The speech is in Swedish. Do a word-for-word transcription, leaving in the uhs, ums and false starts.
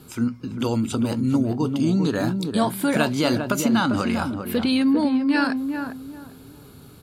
för de som är något yngre ja, för, för att hjälpa sina anhöriga. För det är ju många